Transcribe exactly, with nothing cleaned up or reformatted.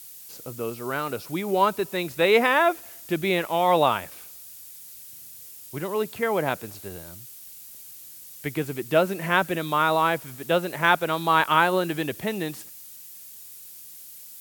of those around us. We want the things they have to be in our life. We don't really care what happens to them. Because if it doesn't happen in my life, if it doesn't happen on my island of independence,